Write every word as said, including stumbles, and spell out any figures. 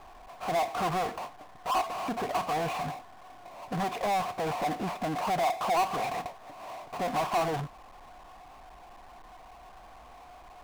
for that covert, top-secret operation in which Aerospace and Eastman Kodak cooperated to make my father's